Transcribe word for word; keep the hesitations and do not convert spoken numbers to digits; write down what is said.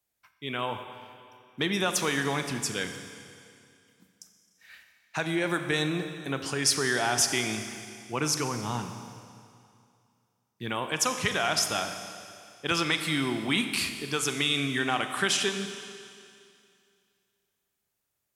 You know, maybe that's what you're going through today. Have you ever been in a place where you're asking, what is going on? You know, it's okay to ask that. It doesn't make you weak. It doesn't mean you're not a Christian.